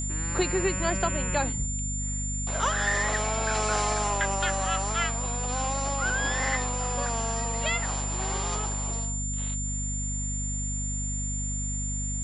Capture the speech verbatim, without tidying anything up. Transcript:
Quick, quick, quick, no stopping, go.